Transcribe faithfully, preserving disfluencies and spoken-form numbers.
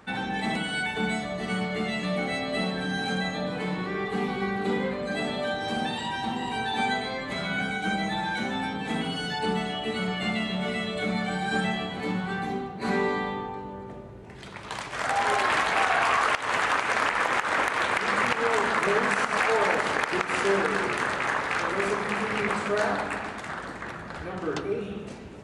Number eight.